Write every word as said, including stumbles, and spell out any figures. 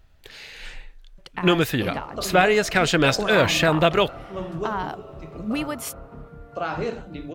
Nummer fyra. Sveriges kanske mest ökända brott.